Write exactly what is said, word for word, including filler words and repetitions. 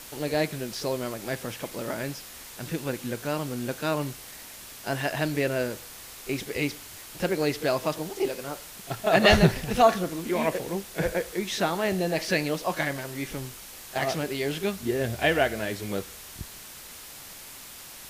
Like, I can still remember, like, my first couple of rounds, and people would, like, look at him and look at him, and him being a, he's, he's typical East Belfast, going, what are you looking at? And then the, the fella comes up and goes, you want a photo? Are, are you Sammy? And then next thing you know, okay, I remember you from X uh, amount of years ago. Yeah, I recognise him with